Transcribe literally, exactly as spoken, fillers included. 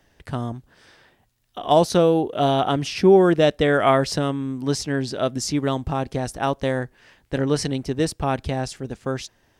dot com. Also, uh, I'm sure that there are some listeners of the Sea Realm podcast out there that are listening to this podcast for the first